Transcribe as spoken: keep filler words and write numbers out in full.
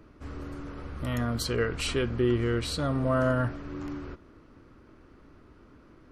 And so here it should be here somewhere.